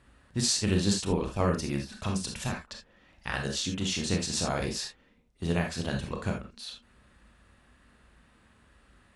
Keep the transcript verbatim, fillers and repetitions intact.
This irresistible authority is a constant fact, and its judicious exercise is an accidental occurrence.